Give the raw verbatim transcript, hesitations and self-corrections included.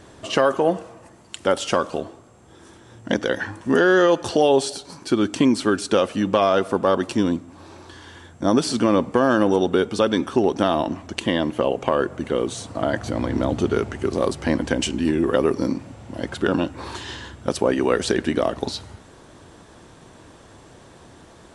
Charcoal, that's charcoal. Right there. Real close to the Kingsford stuff you buy for barbecuing. Now this is going to burn a little bit because I didn't cool it down. The can fell apart because I accidentally melted it because I was paying attention to you rather than my experiment. That's why you wear safety goggles.